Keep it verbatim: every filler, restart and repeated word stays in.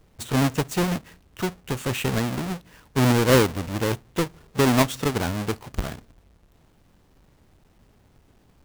strumentazione, tutto faceva in lui un erede diretto del nostro grande Couperin.